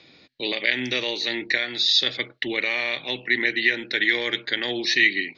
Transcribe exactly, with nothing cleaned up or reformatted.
La venda dels encants s'efectuarà el primer dia anterior que no ho sigui.